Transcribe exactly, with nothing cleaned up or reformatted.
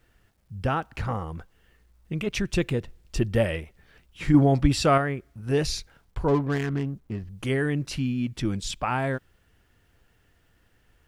dot com and get your ticket today. You won't be sorry. This programming is guaranteed to inspire